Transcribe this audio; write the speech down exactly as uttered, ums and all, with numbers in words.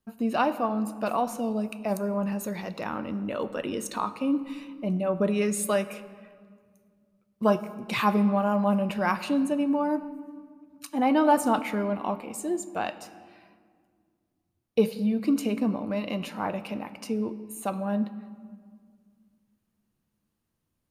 these iPhones, but also like everyone has their head down and nobody is talking and nobody is like like having one-on-one interactions anymore. And I know that's not true in all cases, but if you can take a moment and try to connect to someone